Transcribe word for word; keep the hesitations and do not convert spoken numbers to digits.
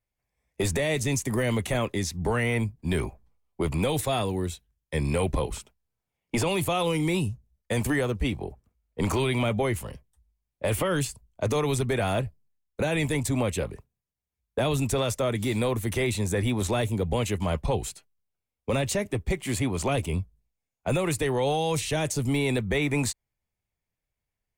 His dad's Instagram account is brand new, with no followers and no post. He's only following me and three other people, including my boyfriend. At first, I thought it was a bit odd, but I didn't think too much of it. That was until I started getting notifications that he was liking a bunch of my posts. When I checked the pictures he was liking, I noticed they were all shots of me in the bathing suit.